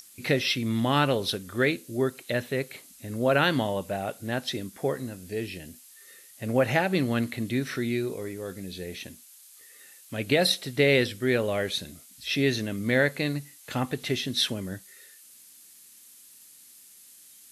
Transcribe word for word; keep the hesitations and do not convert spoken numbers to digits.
because she models a great work ethic and what I'm all about, and that's the importance of vision and what having one can do for you or your organization. My guest today is Bria Larson. She is an American competition swimmer